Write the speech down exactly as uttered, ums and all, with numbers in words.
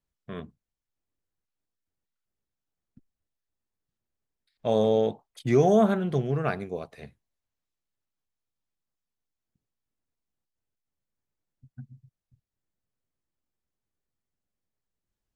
응. 어, 귀여워하는 동물은 아닌 것 같아.